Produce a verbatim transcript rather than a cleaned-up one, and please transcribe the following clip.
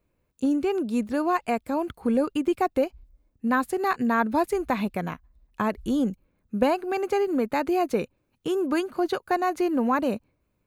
ᱤᱧᱨᱮᱱ ᱜᱤᱫᱽᱨᱟᱹᱣᱟᱜ ᱮᱠᱟᱣᱩᱱᱴ ᱠᱷᱩᱞᱟᱹᱣ ᱤᱫᱤ ᱠᱟᱛᱮ ᱱᱟᱥᱮᱱᱟᱜ ᱱᱟᱨᱵᱷᱟᱥᱤᱧ ᱛᱟᱦᱮᱸ ᱠᱟᱱᱟ ᱟᱨ ᱤᱧ ᱵᱮᱝᱠ ᱢᱮᱹᱱᱮᱡᱟᱨᱤᱧ ᱢᱮᱛᱟᱫᱮᱭᱟ ᱡᱮ ᱤᱧ ᱵᱟᱹᱧ ᱠᱷᱚᱡᱚᱜ ᱠᱟᱱᱟ ᱡᱮ ᱱᱚᱶᱟ ᱨᱮ